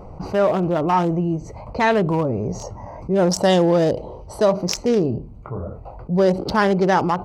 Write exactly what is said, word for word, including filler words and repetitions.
fell under a lot of these categories. You know what I'm saying? With self-esteem. Correct. With trying to get out my